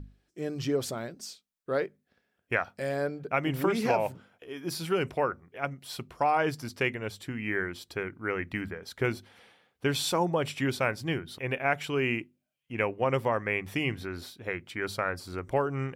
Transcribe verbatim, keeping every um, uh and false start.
in geoscience, right? Yeah. And I mean, first of have, all, this is really important. I'm surprised it's taken us two years to really do this because there's so much geoscience news. And actually, you know, one of our main themes is, hey, geoscience is important